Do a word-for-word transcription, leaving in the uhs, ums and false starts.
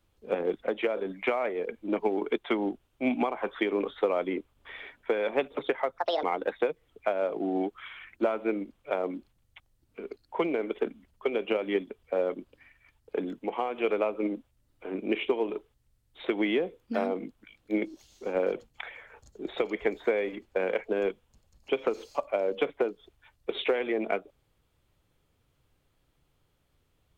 الأجيال الجاية أنه أنتم ما راح تصيرون أستراليين. فهل تصريحات مع الأسف، آه ولازم كنا مثل كنا جالية المهاجرة لازم نشتغل سوية. نعم. uh, so we can say uh, إحنا just as uh, just as Australian as